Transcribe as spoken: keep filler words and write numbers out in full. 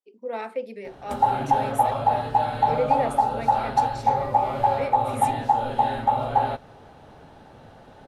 Hurafe gibi algılıyor çoğu insan da öyle değil aslında bunlar gerçek şeyler yani ve fizik